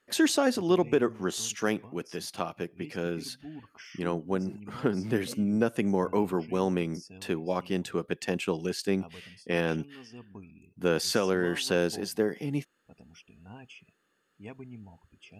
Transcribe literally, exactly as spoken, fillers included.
Exercise a little bit of restraint with this topic because, you know, when when there's nothing more overwhelming to walk into a potential listing and the seller says, "Is there anything